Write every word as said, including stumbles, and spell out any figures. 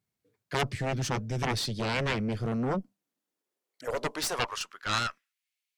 κάποιου είδους αντίδραση για ένα ημίχρονο. Εγώ το πίστευα προσωπικά.